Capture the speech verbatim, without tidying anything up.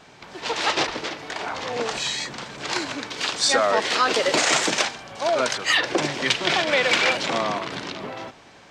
Oh, shoot. Sorry. Careful. I'll get it. Oh. That's okay. Thank you. I made it good. Oh.